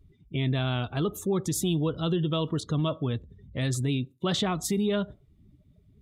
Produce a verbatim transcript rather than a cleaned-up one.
And uh, I look forward to seeing what other developers come up with as they flesh out Cydia.